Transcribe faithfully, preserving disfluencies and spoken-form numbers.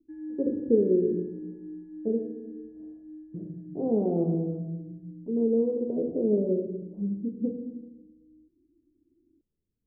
Porque, porque ah, no lo vuelvo a hacer.